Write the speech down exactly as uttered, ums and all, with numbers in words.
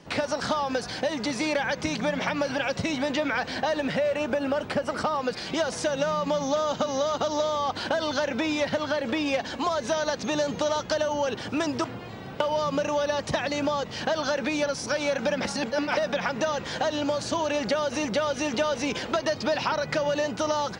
المركز الخامس الجزيرة عتيق بن محمد بن عتيج بن جمعة المهيري بالمركز الخامس. يا سلام الله الله الله. الغربية الغربية ما زالت بالانطلاق الأول من دون أوامر ولا تعليمات. الغربية الصغير بن محسن بن حمدان المنصوري الجازي الجازي الجازي بدت بالحركة والانطلاق.